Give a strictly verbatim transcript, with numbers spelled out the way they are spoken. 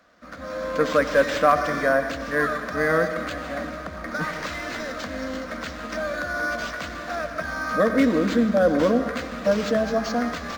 Just like that Stockton guy. There, where are we? Weren't we losing by a little by the Jazz last time?